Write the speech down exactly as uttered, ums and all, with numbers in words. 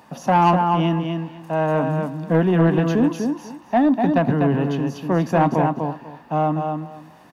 found in um, earlier religions and contemporary religions. For example, um,